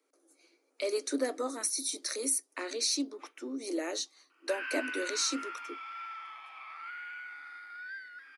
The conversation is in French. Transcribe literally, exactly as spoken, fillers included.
Elle est tout d'abord institutrice à Richibouctou village dans Cap de Richibouctou.